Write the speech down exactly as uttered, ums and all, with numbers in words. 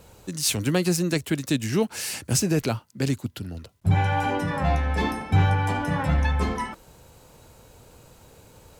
édition du magazine d'actualité du jour. Merci d'être là. Belle écoute tout le monde.